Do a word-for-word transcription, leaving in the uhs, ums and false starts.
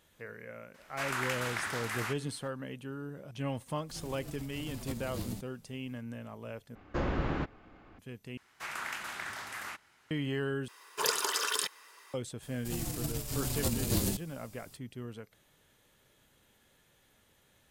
area. I was the division sergeant major. General Funk selected me in two thousand thirteen, and then I left in fifteen. Two years. Close affinity for the first Infantry Division. I've got two tours of